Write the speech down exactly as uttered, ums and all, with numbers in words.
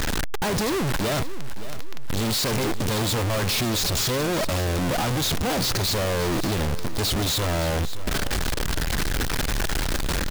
I do. Yeah. You said that those are hard shoes to fill, and I was surprised because, uh, you know, this was, uh,